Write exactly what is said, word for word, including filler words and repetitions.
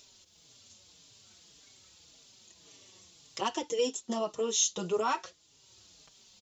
Как ответить на вопрос, что дурак?